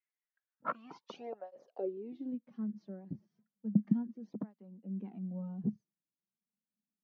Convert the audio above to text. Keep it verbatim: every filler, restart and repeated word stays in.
These tumours are usually cancerous, with the cancer spreading and getting worse.